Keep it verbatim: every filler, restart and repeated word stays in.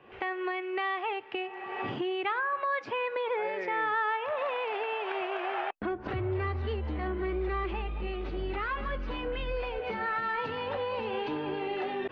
तमन्ना है कि हीरा मुझे मिल जाए, हो पन्ना की तमन्ना है कि हीरा मुझे मिल जाए।